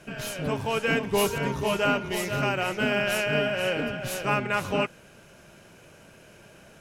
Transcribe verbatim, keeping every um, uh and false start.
تو خودت گفتی خودم میخرمه غم نخور